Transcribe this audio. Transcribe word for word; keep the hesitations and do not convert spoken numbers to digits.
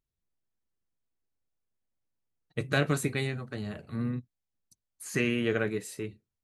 Estar por cinco años acompañada. Mm, sí, yo creo que sí.